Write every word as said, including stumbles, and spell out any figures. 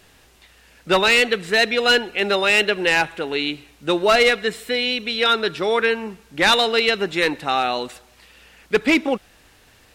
The land of Zebulun and the land of Naphtali, the way of the sea beyond the Jordan, Galilee of the Gentiles. The people